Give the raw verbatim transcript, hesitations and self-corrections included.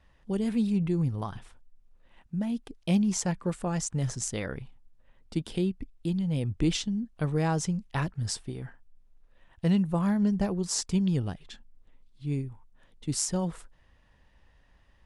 Whatever you do in life, make any sacrifice necessary to keep in an ambition-arousing atmosphere, an environment that will stimulate you to self